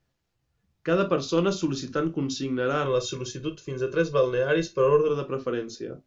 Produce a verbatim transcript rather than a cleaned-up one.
Cada persona sol·licitant consignarà en la sol·licitud fins a tres balnearis per ordre de preferència.